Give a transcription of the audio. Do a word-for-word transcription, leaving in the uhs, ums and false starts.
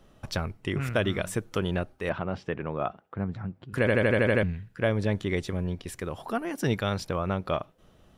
ちゃんっていうふたりがセットになって話してるのが、うん、クライムジャンキークライムジャンキーが一番人気ですけど、他のやつに関してはなんか